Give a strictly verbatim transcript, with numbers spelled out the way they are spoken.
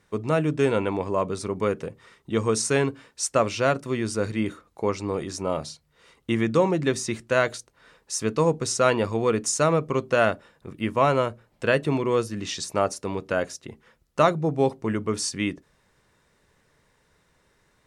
одна людина не могла би зробити. Його Син став жертвою за гріх кожного із нас. І відомий для всіх текст Святого Писання говорить саме про те в Івана, третьому розділі, шістнадцятому тексті. «Так бо Бог полюбив світ,